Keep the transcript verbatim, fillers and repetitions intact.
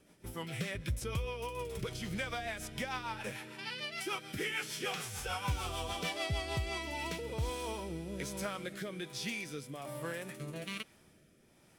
from head to toe, but you've never asked God to pierce your soul. It's time to come to Jesus, my friend.